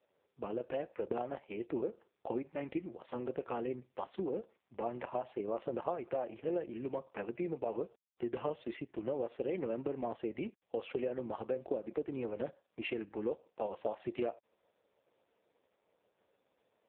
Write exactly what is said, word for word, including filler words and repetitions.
බලපෑ ප්‍රධාන හේතුව කොවිඩ් නයින්ටීන් වසංගත කාලයෙන් පසුව භාණ්ඩ හා සේවා සඳහා ඉතා ඉහළ ඉල්ලුමක් පැවතීම බව දෙදහස් විසිතුන වසරේ නොවැම්බර් මාසයේදී ඕස්ට්‍රේලියානු මහ බැංකුව අධිපතිනිය වන මිෂෙල් බුලොක් පවසා සිටියා.